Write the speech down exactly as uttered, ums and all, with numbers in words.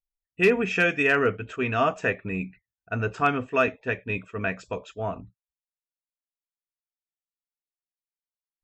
Here we show the error between our technique and the time of flight technique from Xbox One.